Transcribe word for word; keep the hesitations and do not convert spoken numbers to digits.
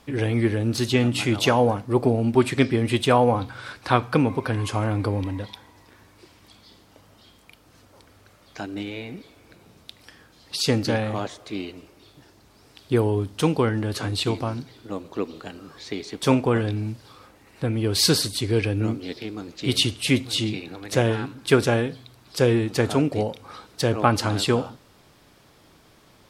人与人之间去交往，如果我们不去跟别人去交往，他根本不可能传染给我们的。现在有中国人的禅修班，中国人那么有四十几个人一起聚集在就在在在中国在办禅修。